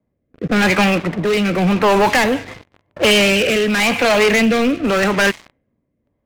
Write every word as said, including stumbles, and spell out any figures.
con la que constituyen el conjunto vocal. Eh, el maestro David Rendón, lo dejo para el